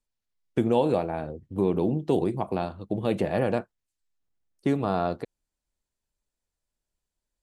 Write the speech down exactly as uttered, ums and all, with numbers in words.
tương đối gọi là vừa đủ tuổi hoặc là cũng hơi trễ rồi đó. Chứ mà